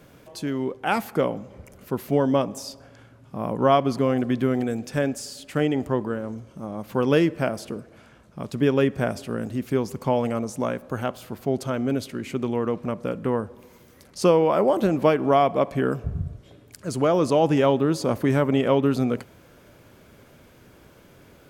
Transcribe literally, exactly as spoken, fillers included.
to AFCO for four months. Uh, Rob is going to be doing an intense training program uh, for a lay pastor, uh, to be a lay pastor, and he feels the calling on his life, perhaps for full-time ministry, should the Lord open up that door. So I want to invite Rob up here, as well as all the elders. Uh, if we have any elders in the